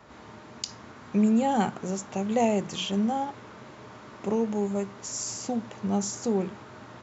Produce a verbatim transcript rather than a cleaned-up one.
Меня заставляет жена пробовать суп на соль